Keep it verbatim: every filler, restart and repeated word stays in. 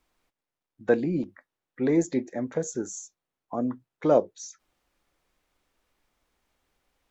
The league placed its emphasis on clubs.